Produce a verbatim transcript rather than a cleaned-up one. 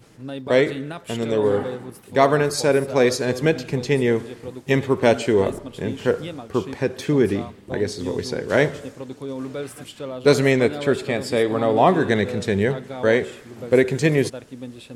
right? And then there were governance set in place, and it's meant to continue in perpetua, in per- perpetuity, I guess is what we say, right? Doesn't mean that the church can't say we're no longer going to continue, right? But it continues